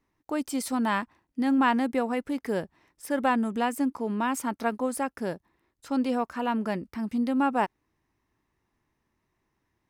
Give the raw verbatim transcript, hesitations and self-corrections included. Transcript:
गयथि सना नों मानो बेवहाय फैखो सोरबा नुब्ला जोंखौ मा सात्रांगौ जाखो सन्देह खालामगोन थांफिन्दो माबार.